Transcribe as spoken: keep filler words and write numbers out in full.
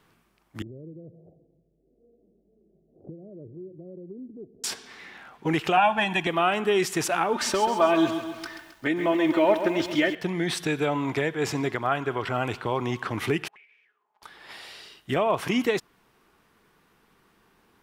Und ich glaube, in der Gemeinde ist es auch so, weil wenn man im Garten nicht jetten müsste, dann gäbe es in der Gemeinde wahrscheinlich gar nie Konflikte. Ja, Friede ist